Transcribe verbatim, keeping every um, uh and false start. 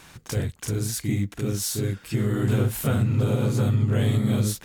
Protect us, keep us secure, defend us, and bring us